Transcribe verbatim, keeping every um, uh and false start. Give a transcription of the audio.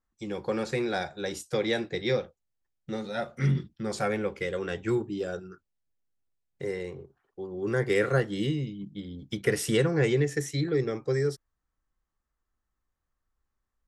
y no conocen la, la historia anterior. No, no saben lo que era una lluvia. Eh, hubo una guerra allí y, y, y crecieron ahí en ese siglo y no han podido